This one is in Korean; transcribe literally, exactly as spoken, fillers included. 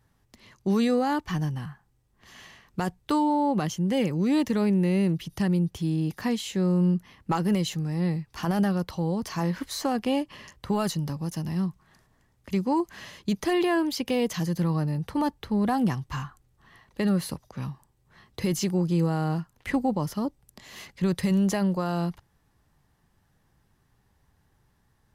우유와 바나나. 맛도 맛인데 우유에 들어있는 비타민 D, 칼슘, 마그네슘을 바나나가 더 잘 흡수하게 도와준다고 하잖아요. 그리고 이탈리아 음식에 자주 들어가는 토마토랑 양파 빼놓을 수 없고요. 돼지고기와 표고버섯, 그리고 된장과